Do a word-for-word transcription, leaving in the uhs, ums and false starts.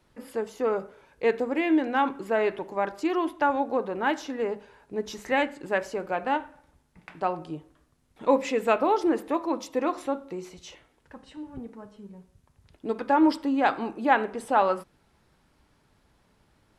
Все это время нам за эту квартиру с того года начали начислять за все года долги. Общая задолженность около четырёхсот тысяч. А почему вы не платили? Ну, потому что я, я написала